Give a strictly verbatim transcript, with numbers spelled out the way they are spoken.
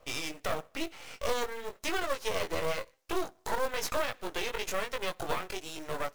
intoppi. E, ti volevo chiedere, tu come, siccome appunto io principalmente mi occupo anche di innovazione,